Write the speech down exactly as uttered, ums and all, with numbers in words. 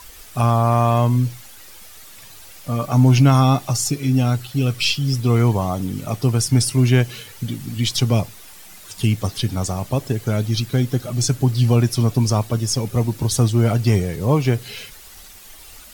a, a možná asi i nějaký lepší zdrojování. A to ve smyslu, že když třeba chtějí patřit na západ, jak rádi říkají, tak aby se podívali, co na tom západě se opravdu prosazuje a děje. Jo? Že